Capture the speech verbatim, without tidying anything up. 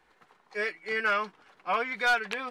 It, you know, all you got to do